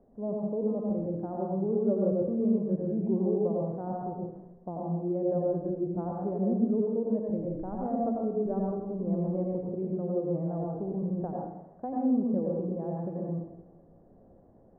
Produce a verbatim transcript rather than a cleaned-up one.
Sponsorno preiskavo bolj zavlačuje in drži Goloba v šahu. Spomnil je, da v zadevi Patria ni bilo sodne preiskave, ampak je bila proti njemu neposredno vložena obtožnica. Kaj menite o tem Janševem